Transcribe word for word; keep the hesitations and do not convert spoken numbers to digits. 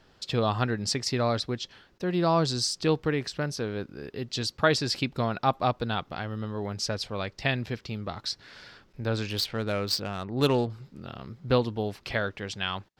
to one hundred sixty dollars, which thirty dollars is still pretty expensive. It, it just, prices keep going up, up, and up. I remember when sets were like ten, fifteen bucks. And those are just for those uh, little um, buildable characters now.